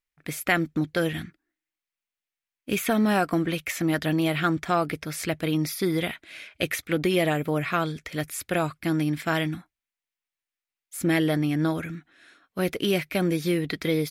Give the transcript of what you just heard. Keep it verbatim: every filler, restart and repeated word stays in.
bestämt mot dörren. I samma ögonblick som jag drar ner handtaget och släpper in syre exploderar vår hall till ett sprakande inferno. Smällen är enorm och ett ekande ljud dröjer